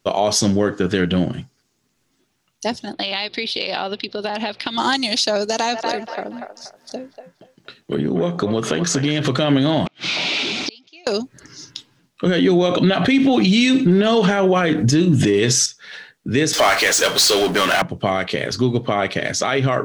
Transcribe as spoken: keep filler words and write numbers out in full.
the awesome work that they're doing. Definitely. I appreciate all the people that have come on your show that I've learned from. So. Well, you're welcome. Well, thanks again for coming on. Thank you. Okay, you're welcome. Now, people, you know how I do this. This podcast episode will be on Apple Podcasts, Google Podcasts, iHeart